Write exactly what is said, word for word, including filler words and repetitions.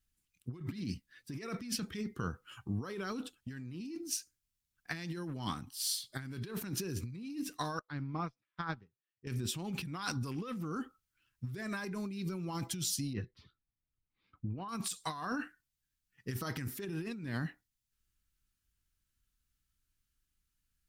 would be to get a piece of paper, write out your needs and your wants. And the difference is needs are, I must have it. If this home cannot deliver, then I don't even want to see it. Wants are, if I can fit it in there,